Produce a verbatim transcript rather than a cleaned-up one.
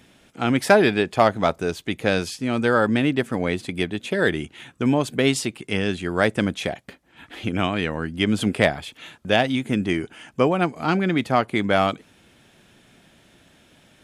I'm excited to talk about this because, you know, there are many different ways to give to charity. The most basic is you write them a check, you know, or give them some cash. That you can do. But what I'm, I'm going to be talking about